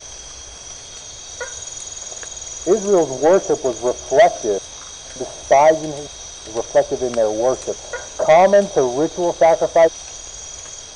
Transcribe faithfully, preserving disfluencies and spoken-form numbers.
Israel's worship was reflective. Despising his reflective in their worship. Common to ritual sacrifice